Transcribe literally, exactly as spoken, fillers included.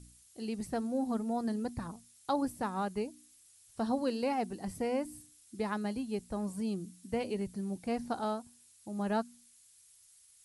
اللي بسموه هرمون المتعة أو السعادة، فهو اللاعب الأساس بعملية تنظيم دائرة المكافأة ومراكز